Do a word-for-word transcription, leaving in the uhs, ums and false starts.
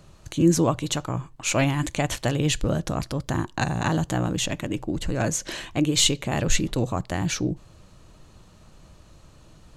kínzó, aki csak a saját kedvtelésből tartott állatával viselkedik úgy, hogy az egészségkárosító hatású.